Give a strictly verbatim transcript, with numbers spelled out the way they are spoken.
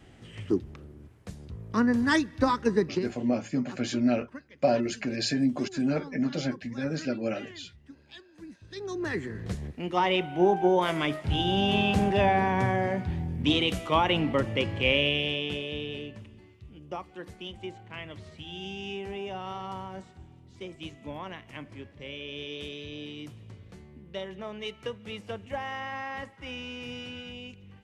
soup. On a night dark as a day. De formación profesional para los que deseen incursionar en otras actividades laborales. Got a boo-boo on my finger. Did a cutting birthday cake. Doctor thinks it's kind of serious. Says he's gonna amputate. There's no need to be so drastic.